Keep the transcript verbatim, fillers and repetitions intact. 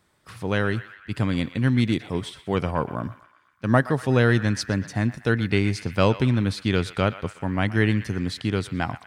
microfilary becoming an intermediate host for the heartworm. The microfilary then spend ten to thirty days developing in the mosquito's gut before migrating to the mosquito's mouth.